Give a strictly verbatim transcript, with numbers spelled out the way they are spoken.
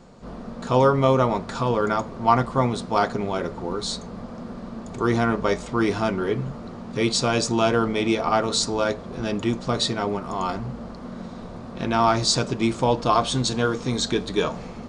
Color mode, I want color. Now, monochrome is black and white, of course. three hundred by three hundred. Page size, letter, media, auto select, and then duplexing I want on. And now I set the default options and everything's good to go.